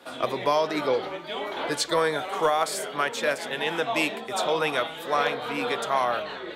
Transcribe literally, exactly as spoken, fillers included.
of a bald eagle that's going across my chest, and in the beak it's holding a flying V guitar.